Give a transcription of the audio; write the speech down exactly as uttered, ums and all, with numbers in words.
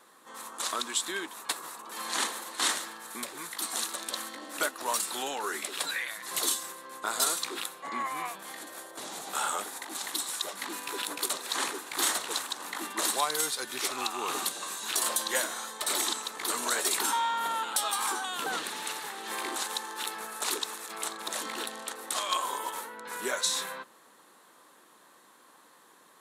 Understood. Mm-hmm. Vecron glory. Uh-huh. Mm-hmm. Uh-huh. Requires additional wood. Yeah. I'm ready. Oh. Yes.